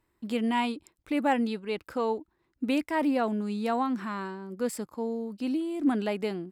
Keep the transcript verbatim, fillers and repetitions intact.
गिरनाय फ्लेभारनि ब्रेडखौ बे कारियाव नुयैआव आंहा गोसोखौ गिलिर मोनलायदों।